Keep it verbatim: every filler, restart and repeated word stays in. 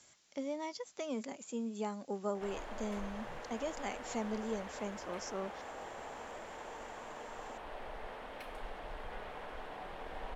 as in I just think it's like since young overweight then I guess like family and friends also